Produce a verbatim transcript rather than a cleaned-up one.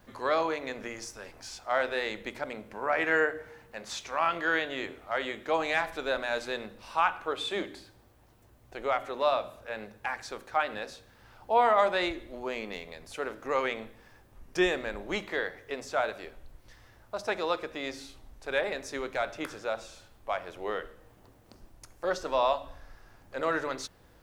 growing in these things? Are they becoming brighter and stronger in you? Are you going after them as in hot pursuit to go after love and acts of kindness? Or are they waning and sort of growing dim and weaker inside of you? Let's take a look at these today and see what God teaches us by his word. First of all, in order to ins-